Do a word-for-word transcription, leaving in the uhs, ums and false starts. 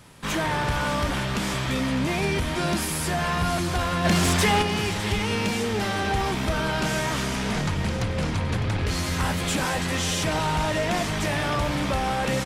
Drown beneath the sound that is taking over. I've tried to shut it down, but